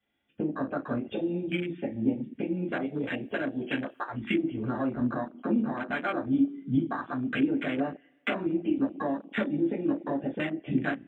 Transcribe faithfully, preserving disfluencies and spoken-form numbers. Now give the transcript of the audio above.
都覺得佢終於承認經濟會係真係會進入大蕭條啦，可以咁講。咁同埋大家留意，以百分比去計咧，今年跌六個，出年升六個 percent，其實